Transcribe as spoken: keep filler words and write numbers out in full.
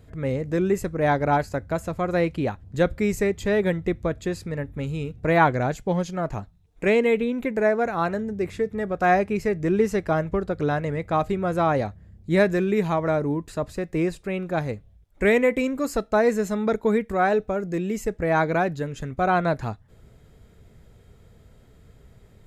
में दिल्ली से प्रयागराज तक का सफर तय किया, जबकि इसे छह घंटे पच्चीस मिनट में ही प्रयागराज पहुंचना था। ट्रेन अठारह के ड्राइवर आनंद दीक्षित ने बताया कि इसे दिल्ली से कानपुर तक लाने में काफी मजा आया। यह दिल्ली हावड़ा रूट सबसे तेज ट्रेन का है। ट्रेन अठारह को सत्ताईस दिसंबर को ही ट्रायल पर दिल्ली से प्रयागराज जंक्शन पर आना था।